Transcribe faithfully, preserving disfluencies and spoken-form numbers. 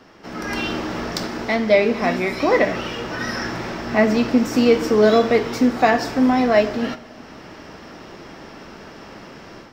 And there you have your glitter. As you can see, it's a little bit too fast for my liking.